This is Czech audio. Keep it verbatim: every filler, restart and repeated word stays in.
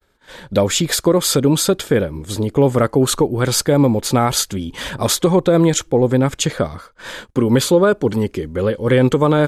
Dalších skoro sedm set firem vzniklo v rakousko-uherském mocnářství a z toho téměř polovina v Čechách. Průmyslové podniky byly orientované